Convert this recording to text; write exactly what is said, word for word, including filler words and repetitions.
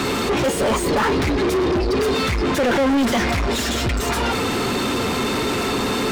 es esta. Pero qué bonita.